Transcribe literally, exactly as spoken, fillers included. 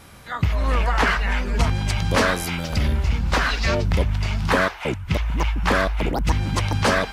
Buzzman.